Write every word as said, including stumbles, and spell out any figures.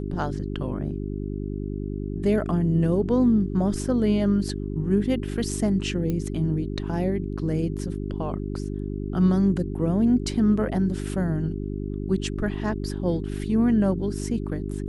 repository. There are noble mausoleums rooted for centuries in retired glades of parks, among the growing timber and the fern, which perhaps hold fewer noble secrets